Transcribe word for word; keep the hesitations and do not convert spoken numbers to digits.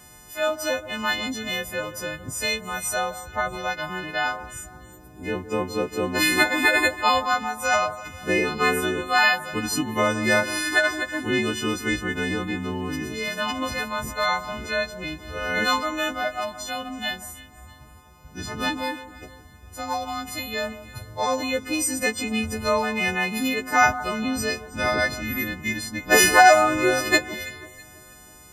Filter in my engineer filter to save myself probably like a hundred hours. Yo, thumbs up, thumbs up. All by myself. Yeah, my supervisor. What the supervisor got? When you gonna show his face right there, you don't need no words. Yeah, don't look at my scarf, don't judge me. Right. Don't remember, don't show them this. This is remember to hold on to your, all of your pieces that you need to go in there. Now you need a cop, don't use it. No, actually you need to, need to sneak.